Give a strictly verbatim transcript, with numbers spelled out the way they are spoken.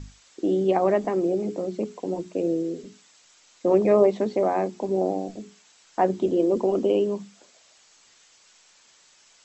y ahora también, entonces como que, según yo, eso se va como adquiriendo, como te digo.